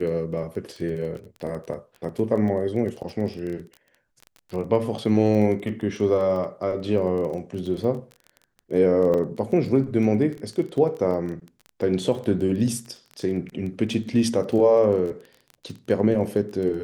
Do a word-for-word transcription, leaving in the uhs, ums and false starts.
euh, bah, en fait, c'est, euh, t'as, t'as- t'as totalement raison et franchement, je n'aurais pas forcément quelque chose à, à dire euh, en plus de ça. Et, euh, par contre, je voulais te demander, est-ce que toi, tu as, une sorte de liste, c'est une, une petite liste à toi euh, qui te permet en fait euh,